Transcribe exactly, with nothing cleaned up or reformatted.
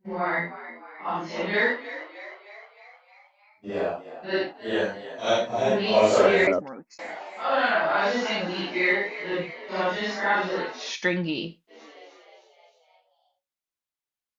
more on Tinder. Yeah. The Yeah. I I the meat oh sorry. here. More like Oh no no, I was just saying the meat here. The Dungeness crab is like stringy.